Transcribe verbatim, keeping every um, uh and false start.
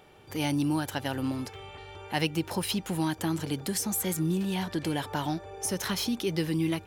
et animaux à travers le monde. Avec des profits pouvant atteindre les deux cent seize milliards de dollars par an, ce trafic est devenu la